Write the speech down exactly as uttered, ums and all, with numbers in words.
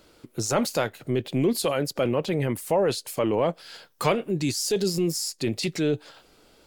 Samstag mit null zu eins bei Nottingham Forest verlor, konnten die Citizens den Titel